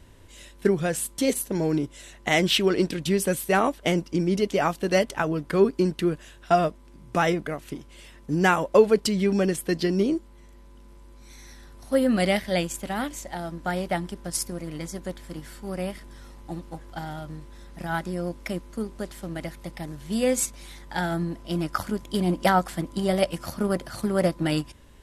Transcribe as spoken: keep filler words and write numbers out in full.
through her testimony, and she will introduce herself, and immediately after that I will go into her biography. Now over to you, Minister Janine. Goeiemiddag luisteraars, um, baie dankie Pastoor Elizabeth vir die voorreg om op um, Radio Cape Pulpit vanmiddag te kan wees, um, en ek groet een en elk van julle. Ek groot, glo dat my